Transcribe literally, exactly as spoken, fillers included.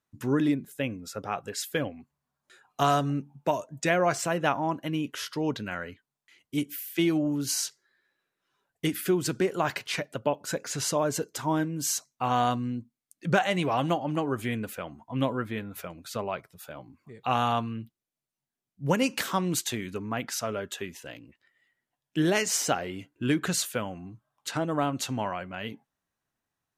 brilliant things about this film. Um, but dare I say, there aren't any extraordinary. It feels, it feels a bit like a check the box exercise at times. Um, but anyway, I'm not, I'm not reviewing the film. I'm not reviewing the film because I like the film. Yeah. Um, when it comes to the Make Solo two thing, let's say Lucasfilm turn around tomorrow, mate,